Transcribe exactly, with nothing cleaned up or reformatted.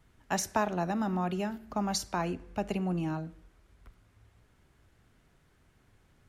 Es parla de memòria com a espai patrimonial.